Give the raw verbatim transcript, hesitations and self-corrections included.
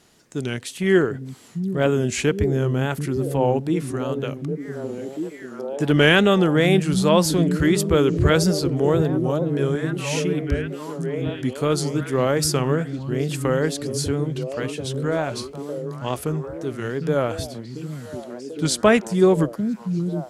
the next year, rather than shipping them after the fall beef roundup. The demand on the range was also increased by the presence of more than one million sheep. Because of the dry summer, range fires consumed precious grass, often the very best. Despite the over